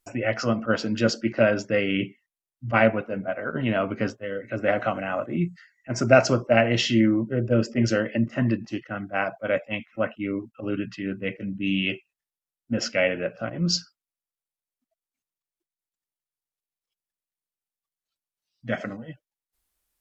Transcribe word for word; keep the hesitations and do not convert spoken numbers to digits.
the excellent person just because they vibe with them better, you know, because they're because they have commonality. And so that's what that issue, those things are intended to combat. But I think, like you alluded to, they can be misguided at times. Definitely.